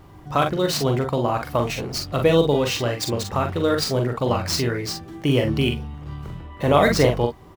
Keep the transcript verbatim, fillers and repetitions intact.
Popular cylindrical lock functions, available with Schlage's most popular cylindrical lock series, the N D. In our example,